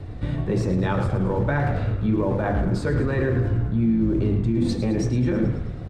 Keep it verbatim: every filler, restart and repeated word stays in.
They say, now it's time to roll back. You roll back with the circulator, you induce anesthesia,